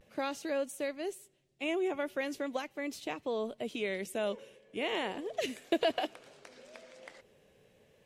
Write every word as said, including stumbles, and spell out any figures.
Crossroads service, and we have our friends from Blackburns Chapel here. So, yeah.